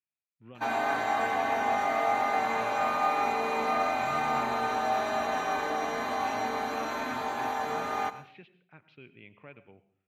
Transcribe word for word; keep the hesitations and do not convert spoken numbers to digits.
That's just absolutely incredible.